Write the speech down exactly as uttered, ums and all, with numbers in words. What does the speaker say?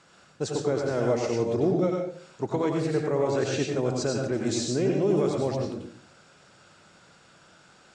Насколько я знаю, вашего друга, руководителя правозащитного центра «Весны», ну и, возможно,